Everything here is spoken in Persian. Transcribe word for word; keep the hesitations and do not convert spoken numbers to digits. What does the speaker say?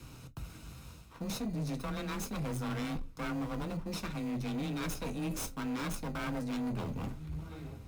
هوش دیجیتال نسل هزاره در مقابل هوش هیجانی نسل ایکس و نسل بعد از جنگ دوم